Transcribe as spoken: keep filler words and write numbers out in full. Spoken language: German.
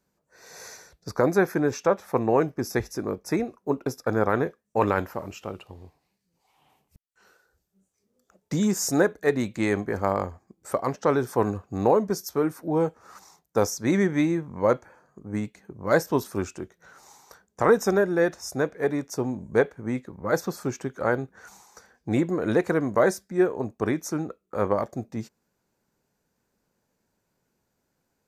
Das Ganze findet statt von neun bis sechzehn Uhr zehn und ist eine reine Online-Veranstaltung. Die Snap-Eddy GmbH veranstaltet von neun bis zwölf Uhr das W W W Webweek Weißwurstfrühstück. Traditionell lädt Snap-Eddy zum Webweek Weißwurstfrühstück ein. Neben leckerem Weißbier und Brezeln erwarten dich